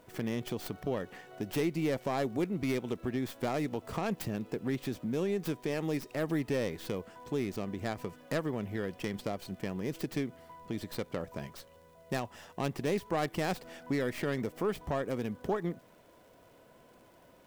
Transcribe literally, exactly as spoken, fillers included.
financial support. The J D F I wouldn't be able to produce valuable content that reaches millions of families every day. So please, on behalf of everyone here at James Dobson Family Institute, please accept our thanks. Now, on today's broadcast, we are sharing the first part of an important